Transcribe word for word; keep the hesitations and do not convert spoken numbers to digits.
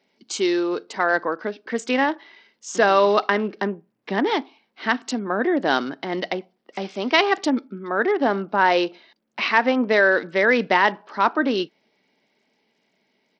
to Tarek or Christina. So I'm I'm gonna have to murder them, and I I think I have to murder them by having their very bad property